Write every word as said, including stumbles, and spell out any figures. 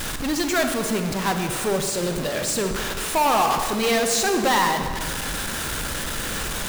It is a dreadful thing to have you forced to live there, so far off, and the air so bad.